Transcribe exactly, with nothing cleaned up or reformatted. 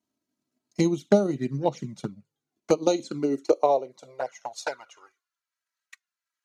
He was buried in Washington, but later moved to Arlington National Cemetery.